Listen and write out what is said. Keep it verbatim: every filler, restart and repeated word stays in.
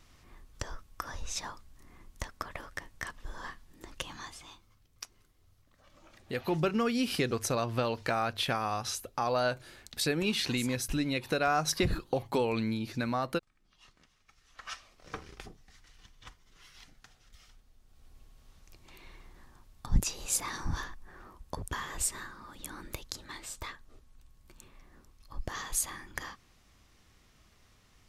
どっこいしょ。ところがkabelは抜けません。Jako Brno jich je docela velká část, ale přemýšlím, jestli některá z těch okolních nemáte. Oji-san wa oba-san o yonde kimashita. Oba-san ga